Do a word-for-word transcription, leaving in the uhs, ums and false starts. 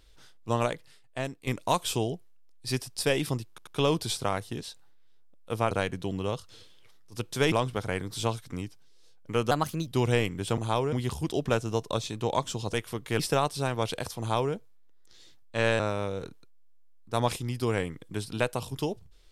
Belangrijk. En in Axel zitten twee van die klote straatjes. Uh, waar rijden donderdag. Dat er twee langs bij gereden. Toen zag ik het niet. En dat, daar mag je niet doorheen. Dus om houden moet je goed opletten dat als je door Axel gaat... Ik voor keer straten zijn waar ze echt van houden. Uh, daar mag je niet doorheen. Dus let daar goed op.